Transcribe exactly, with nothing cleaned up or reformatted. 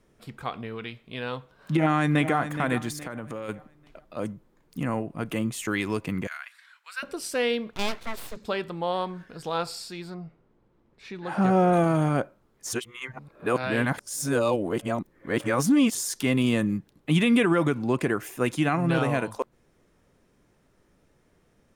keep continuity, you know? Yeah, and they yeah, got kind of just kind of a, a, you know, a gangstery looking guy. Was that the same actress who played the mom as last season? She looked different. Uh, so it was me skinny, and you didn't get a real good look at her. Like, you, I don't no. know they had a close.